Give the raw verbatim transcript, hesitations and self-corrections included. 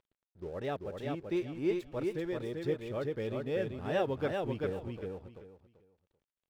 દોડ્યા પછી તે એ જ પરસેવે રેબઝેબ શર્ટ પહેરીને નાયા વગર સૂઈ ગયો હતો.